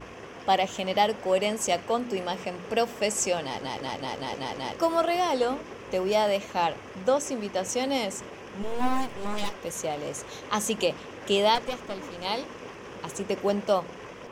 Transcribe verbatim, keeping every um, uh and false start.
para generar coherencia con tu imagen profesional. Na, na, na, na, na, na. Como regalo, te voy a dejar dos invitaciones muy, muy especiales. Así que quédate hasta el final, así te cuento